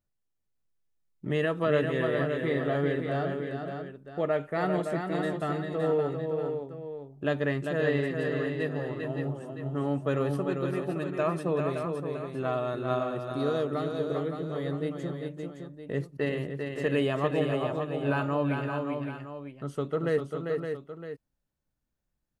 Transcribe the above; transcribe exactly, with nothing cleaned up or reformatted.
Mira, para que veas que la verdad, por acá no se tiene tanto la creencia de, de duendes o no, no, pero eso que tú me comentabas sobre la, la vestido de blanco, creo que me habían dicho, este, se le llama como la novia. Nosotros le, nosotros le